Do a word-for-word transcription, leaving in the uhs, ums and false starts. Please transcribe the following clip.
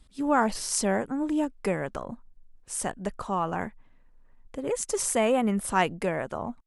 "You are certainly a girdle," said the caller. "That is to say, an inside girdle.